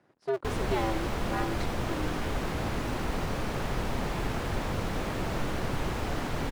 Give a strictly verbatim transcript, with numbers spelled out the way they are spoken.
Focus again.